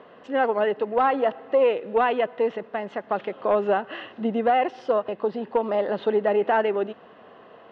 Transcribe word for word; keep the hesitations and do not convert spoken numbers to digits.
signora come ha detto, guai a te, guai a te se pensi a qualche cosa di diverso, e così come la solidarietà, devo dire,